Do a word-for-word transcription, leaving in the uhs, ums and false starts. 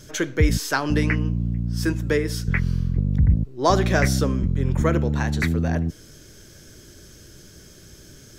electric bass sounding synth bass. Logic has some incredible patches for that.